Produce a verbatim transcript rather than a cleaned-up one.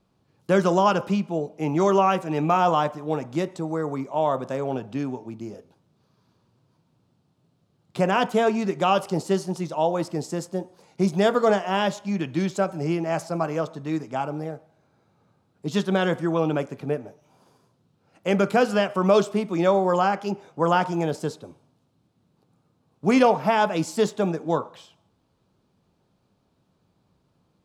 There's a lot of people in your life and in my life that want to get to where we are, but they want to do what we did. Can I tell you that God's consistency is always consistent? He's never going to ask you to do something that he didn't ask somebody else to do that got him there. It's just a matter if you're willing to make the commitment. And because of that, for most people, you know what we're lacking? We're lacking in a system. We don't have a system that works.